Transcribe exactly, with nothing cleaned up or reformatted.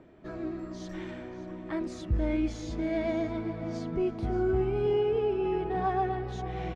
And spaces between us.